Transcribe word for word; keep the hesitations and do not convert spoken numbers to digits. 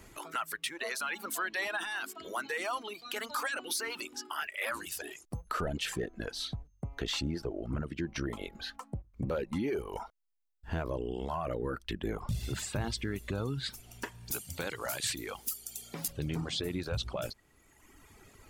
Not for two days, not even for a day and a half. One day only. Get incredible savings on everything. Crunch Fitness, because she's the woman of your dreams. But you have a lot of work to do. The faster it goes, the better I feel. The new Mercedes S-Class.